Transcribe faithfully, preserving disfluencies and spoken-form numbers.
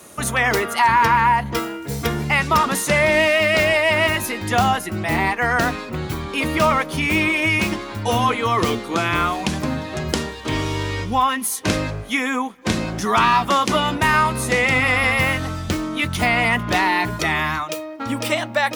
is where it's at. And mama says it doesn't matter if you're a king or you're a clown. Once you drive up a mountain, you can't back down. You can't back